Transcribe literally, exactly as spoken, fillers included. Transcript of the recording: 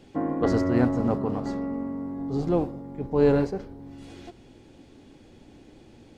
los estudiantes no conocen. Pues es lo que pudiera hacer.